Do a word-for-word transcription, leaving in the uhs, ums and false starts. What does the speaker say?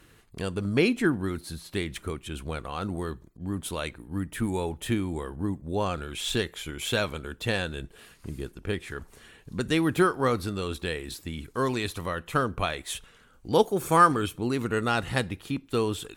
Now, the major routes that stagecoaches went on were routes like Route two oh two or Route one or six or seven or ten, and you get the picture. But they were dirt roads in those days, the earliest of our turnpikes. Local farmers, believe it or not, had to keep those